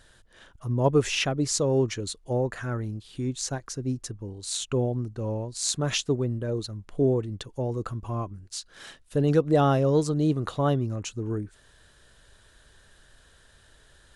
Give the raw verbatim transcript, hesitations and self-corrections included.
A mob of shabby soldiers, all carrying huge sacks of eatables, stormed the doors, smashed the windows and poured into all the compartments, filling up the aisles and even climbing onto the roof.